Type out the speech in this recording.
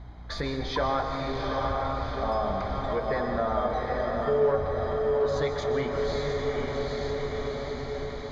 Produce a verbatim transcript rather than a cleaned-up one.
Scene shot um, within uh, four to six weeks.